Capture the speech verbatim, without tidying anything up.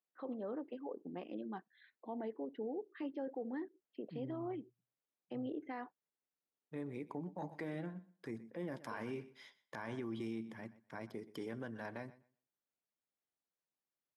không nhớ được cái hội của mẹ nhưng mà có mấy cô chú hay chơi cùng á, chỉ thế Ừ. thôi. Em nghĩ sao? Em nghĩ cũng ok đó. Thì đấy là tại tại dù gì tại tại chị, chị em mình là đang